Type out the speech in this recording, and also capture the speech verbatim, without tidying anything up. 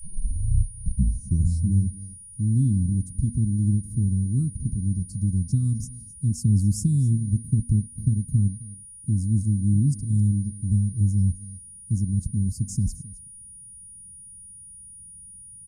professional need, which people need it for their work, people need it to do their jobs, and so as you say, the corporate credit card is usually used, and that is a is a much more successful